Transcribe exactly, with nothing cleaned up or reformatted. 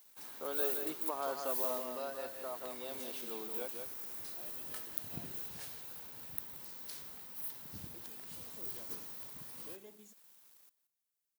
Böyle ilkbahar sabahında etrafın yemyeşil olacak. Böyle biz